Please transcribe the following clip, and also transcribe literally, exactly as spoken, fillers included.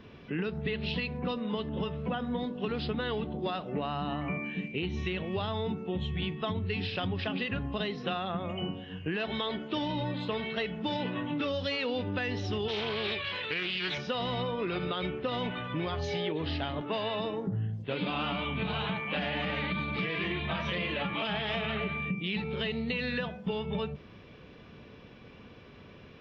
Le berger, comme autrefois, montre le chemin aux trois rois, et ces rois, en poursuivant des chameaux chargés de présents, leurs manteaux sont très beaux, dorés au pinceau, et ils ont le menton noirci au charbon. De grand matin, j'ai vu passer leurs frères, ils traînaient leurs pauvres